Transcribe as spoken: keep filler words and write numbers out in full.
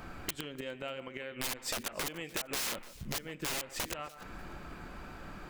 bisogno di andare magari all'università. Ovviamente, allora, ovviamente l'università